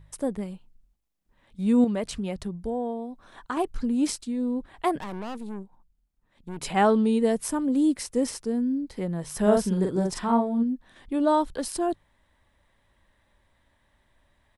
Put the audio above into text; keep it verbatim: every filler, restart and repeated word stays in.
yesterday. You met me at a ball, I pleased you, and I love you. You tell me that some leagues distant, in a certain little town, you loved a certain